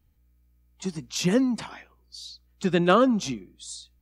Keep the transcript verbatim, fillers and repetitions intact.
to the Gentiles, to the non-Jews.